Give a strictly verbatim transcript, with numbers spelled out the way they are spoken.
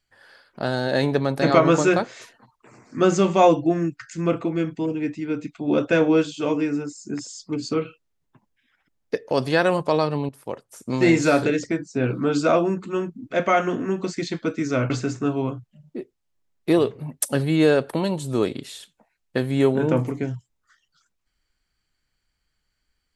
Ah, ainda mantém Epá, algum mas, eh, contacto? mas houve algum que te marcou mesmo pela negativa? Tipo, até hoje odias esse, esse professor? Odiar é uma palavra muito forte, Sim, mas exato, era isso que eu ia dizer. Mas algum que não, epá, não, não conseguia simpatizar, parecesse na rua. eh, ele, havia pelo menos dois. Havia Então, um, porquê?